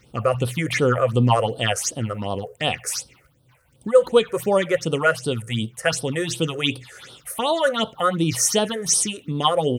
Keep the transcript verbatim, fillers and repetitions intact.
about the future of the Model S and the Model X. Real quick before I get to the rest of the Tesla news for the week, following up on the seven-seat Model